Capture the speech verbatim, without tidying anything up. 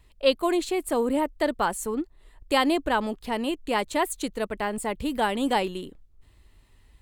एकोणीसशे चौऱ्याहत्तर पासून त्याने प्रामुख्याने त्याच्याच चित्रपटांसाठी गाणी गायली.